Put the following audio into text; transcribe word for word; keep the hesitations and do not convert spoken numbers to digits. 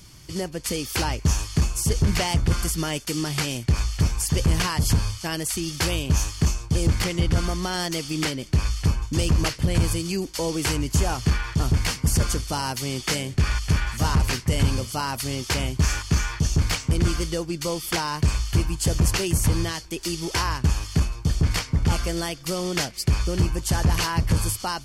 Never take flight. Sitting back with this mic in my hand, spitting hot shit, trying to see grand. Imprinted on my mind every minute. Make my plans and you always in it, y'all. Uh, it's such a vibrant thing, vibrant thing, a vibrant thing. And even though we both fly, give each other space and not the evil eye. Acting like grown-ups, don't even try to hide 'cause the spot